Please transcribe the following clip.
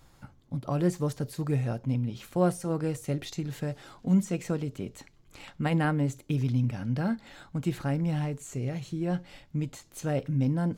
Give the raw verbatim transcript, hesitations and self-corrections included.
Und alles, was dazugehört, nämlich Vorsorge, Selbsthilfe und Sexualität. Mein Name ist Evelyn Gander und ich freue mich heute sehr, hier mit zwei Männern